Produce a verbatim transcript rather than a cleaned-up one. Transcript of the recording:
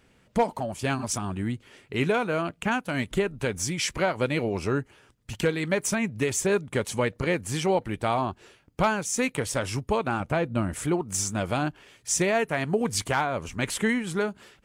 pas confiance en lui. Et là, là, quand un kid te dit « je suis prêt à revenir au jeu », puis que les médecins décident que tu vas être prêt dix jours plus tard, penser que ça joue pas dans la tête d'un flot de dix-neuf ans, c'est être un maudit cave. Je m'excuse, là.